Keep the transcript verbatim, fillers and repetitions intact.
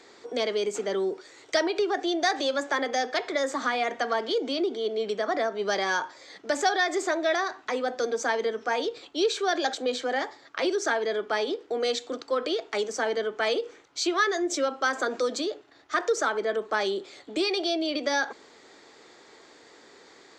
ನೆರವೇರಿಸಿದರು. ಕಮಿಟಿ ವತಿಯಿಂದ ದೇವಸ್ಥಾನದ ಕಟ್ಟಡ ಸಹಾಯಾರ್ಥವಾಗಿ ದೇಣಿಗೆ ನೀಡಿದವರ ವಿವರ: ಬಸವರಾಜ ಸಂಗಳ ಐವತ್ತೊಂದು ಸಾವಿರ ರೂಪಾಯಿ, ಈಶ್ವರ್ ಲಕ್ಷ್ಮೇಶ್ವರ ಐದು ಸಾವಿರ ರೂಪಾಯಿ, ಉಮೇಶ್ ಕುರ್ತಕೋಟಿ ಐದು ಸಾವಿರ ರೂಪಾಯಿ, ಶಿವಾನಂದ್ ಶಿವಪ್ಪ ಸಂತೋಜಿ ಹತ್ತು ಸಾವಿರ ರೂಪಾಯಿ. ದೇಣಿಗೆ ನೀಡಿದ